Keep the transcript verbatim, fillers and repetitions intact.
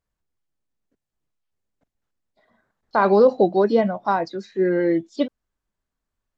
法国的火锅店的话，就是基